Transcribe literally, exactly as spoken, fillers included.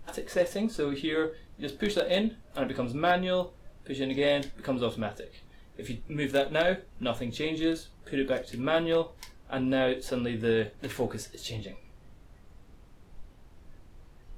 automatic setting. So here you just push that in and it becomes manual, push it in again, it becomes automatic. If you move that now, nothing changes, put it back to manual, and now suddenly the, the focus is changing.